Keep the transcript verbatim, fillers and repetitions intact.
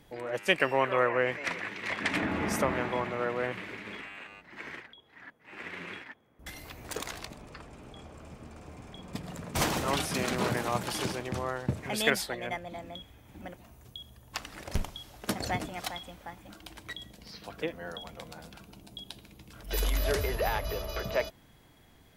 Oh, I think I'm going the right way. Please tell me I'm going the right way. I don't see anyone in offices anymore. I'm, I'm just in, gonna swing I'm in. I'm in, I'm in. I'm gonna... I'm planting, I'm planting, planting. This fucking yeah. mirror window, man. Diffuser is active. Protect.